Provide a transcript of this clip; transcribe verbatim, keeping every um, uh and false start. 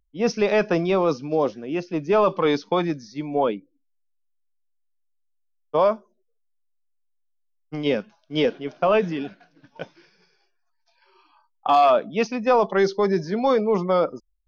Если это невозможно, если дело происходит зимой, то нет, нет, не в холодильник. А если дело происходит зимой, нужно